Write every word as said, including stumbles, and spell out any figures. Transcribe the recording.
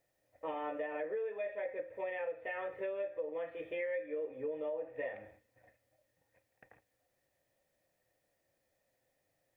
um, that I really wish I could point out a sound to it, but once you hear it, you'll, you'll know it's them.